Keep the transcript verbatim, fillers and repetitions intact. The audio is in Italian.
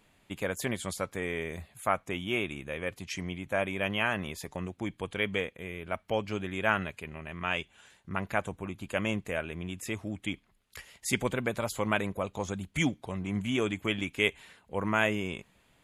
dichiarazioni sono state fatte ieri dai vertici militari iraniani, secondo cui potrebbe eh, l'appoggio dell'Iran, che non è mai mancato politicamente alle milizie Houthi, si potrebbe trasformare in qualcosa di più con l'invio di quelli che ormai